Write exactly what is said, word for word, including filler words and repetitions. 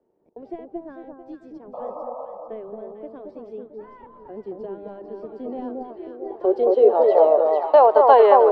我们现在非常积极抢分，对我们非常有信心。很紧张啊，就是尽量投进去好球。对我的队员。